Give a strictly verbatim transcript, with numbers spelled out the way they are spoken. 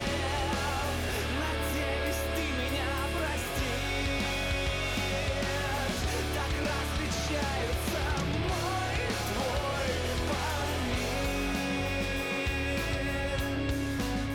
Надеюсь, ты меня простишь. Так различаются мой и твой